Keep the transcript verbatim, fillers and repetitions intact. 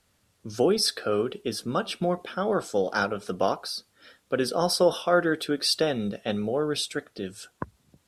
Voice code is much more powerful out of the box, but is also harder to extend and more restrictive.